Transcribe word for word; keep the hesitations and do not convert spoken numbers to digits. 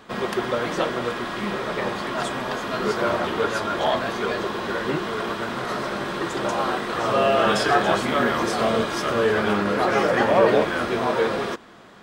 Look at like some of the people go down to what's the walk, so it's a lot. Uh,